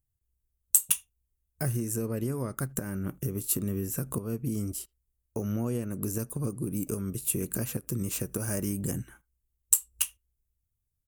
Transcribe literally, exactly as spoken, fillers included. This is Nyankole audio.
Ah'eizooba ryowakataano ebicu nibiza kuba bingi omwooya niguza kuba guri omu bicweka ashatu n'eishatu ahari igana.